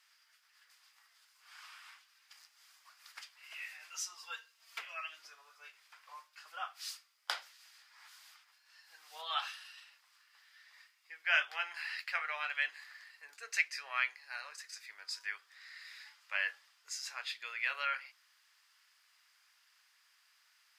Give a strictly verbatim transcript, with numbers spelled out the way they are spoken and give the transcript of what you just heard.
And this is what the ottoman's going to look like all covered up. And voila. You've got one covered ottoman. And it doesn't take too long. Uh, it only takes a few minutes to do. But this is how it should go together.